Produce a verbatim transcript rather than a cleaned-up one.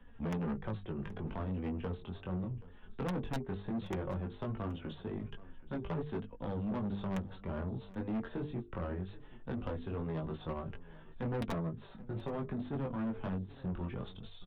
Men are accustomed to complain of injustice done them, but I would take the censure I have sometimes received and place it on one side of the scales, and the excessive praise, and place it on the other side, and they balance, and so I consider I have had simple justice.